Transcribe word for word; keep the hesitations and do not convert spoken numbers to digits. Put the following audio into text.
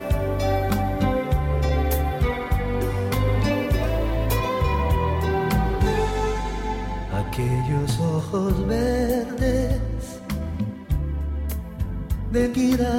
Aquellos ojos verdes de mirar